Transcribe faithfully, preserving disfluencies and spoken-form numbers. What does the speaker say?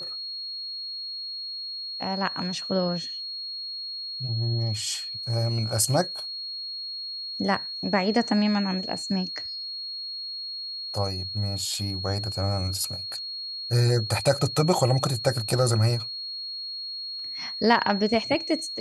آه لا، مش خضار. ماشي، آه من الأسماك. لا، بعيدة تماما عن الأسماك. طيب ماشي، بعيدة تماما عن الأسماك. آه بتحتاج تطبخ ولا ممكن تتاكل كده زي ما هي؟ لا، بتحتاج